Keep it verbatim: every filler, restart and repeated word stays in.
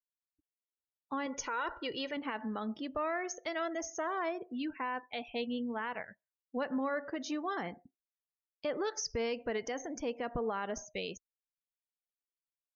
On top, you even have monkey bars, and on the side, you have a hanging ladder. What more could you want? It looks big, but it doesn't take up a lot of space.